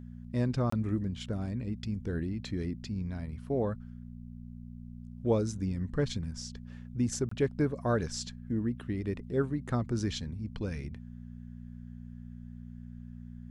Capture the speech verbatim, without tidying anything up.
Anton Rubinstein, eighteen thirty to eighteen ninety-four, was the Impressionist, the subjective artist who recreated every composition he played.